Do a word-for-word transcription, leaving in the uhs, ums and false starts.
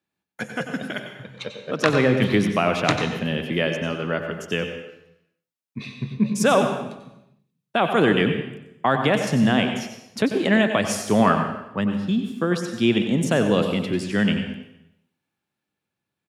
Sometimes I get confused with Bioshock Infinite, if you guys know the reference too. So, without further ado, our guest tonight took the internet by storm when he first gave an inside look into his journey.